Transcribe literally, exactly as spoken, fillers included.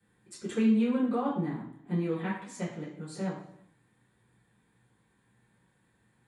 It's between you and God now, and you'll have to settle it yourself.